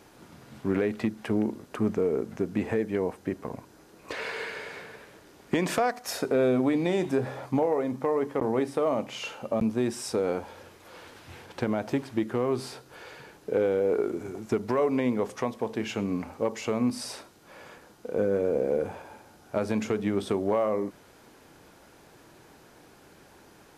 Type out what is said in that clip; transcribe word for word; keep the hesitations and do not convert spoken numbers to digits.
related to, to the, the behavior of people. In fact, uh, we need more empirical research on these uh, thematics because uh, the broadening of transportation options uh, has introduced a world